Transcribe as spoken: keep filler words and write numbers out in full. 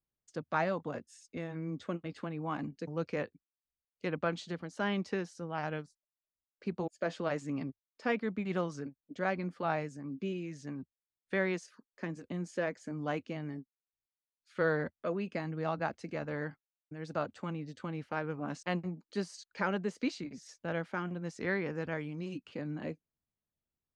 a BioBlitz in twenty twenty-one to look at get a bunch of different scientists, a lot of people specializing in tiger beetles and dragonflies and bees and various kinds of insects and lichen. And for a weekend, we all got together. There's about twenty to twenty-five of us and just counted the species that are found in this area that are unique. And I